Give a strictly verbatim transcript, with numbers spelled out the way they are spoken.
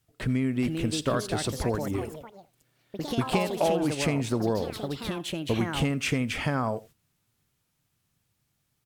community, community can start, can start to support, to support you. you. We can't, we can't always, always change the world, change the world but we can change, but how. we can change how